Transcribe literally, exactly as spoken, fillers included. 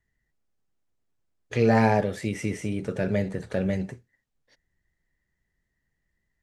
Claro, sí, sí, sí, totalmente, totalmente.